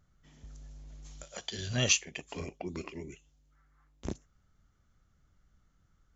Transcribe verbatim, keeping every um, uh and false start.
А ты знаешь, что такое кубик рубик?